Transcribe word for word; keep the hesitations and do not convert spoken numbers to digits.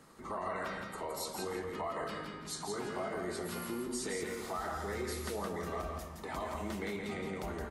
Product called Squid Butter. Squid Butter is a food-safe, plant-based formula to help you maintain